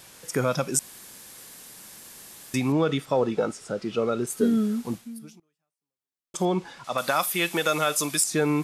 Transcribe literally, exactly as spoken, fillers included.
jetzt gehört habe, ist sie nur die Frau die ganze Zeit, die Journalistin. Mhm. Und zwischendurch Ton, aber da fehlt mir dann halt so ein bisschen